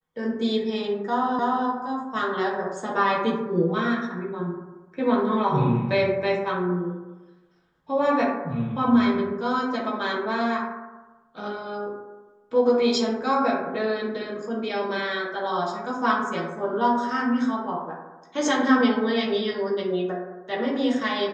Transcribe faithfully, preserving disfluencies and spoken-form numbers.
ดนตรีเพลงก็ก็ก็ฟังแล้วแบบสบายติดหูมากค่ะพี่บอลพี่บอลต้องลองอืมไปไปฟังดูเพราะว่าแบบอืมความหมายมันก็จะประมาณว่าเออปกติฉันก็แบบเดินเดินคนเดียวมาตลอดฉันก็ฟังเสียงคนรอบข้างที่เขาบอกแบบให้ฉันทำอย่างงู้นอย่างนี้อย่างงู้นอย่างนี้แบบแต่ไม่มีใคร